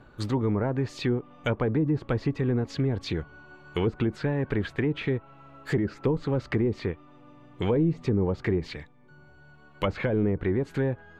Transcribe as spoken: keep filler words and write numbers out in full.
с другом радостью о победе Спасителя над смертью, восклицая при встрече «Христос воскресе! Воистину воскресе!». Пасхальное приветствие